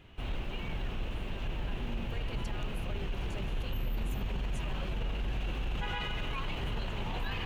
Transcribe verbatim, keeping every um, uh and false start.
break it down for you because I think it is something that's valuable.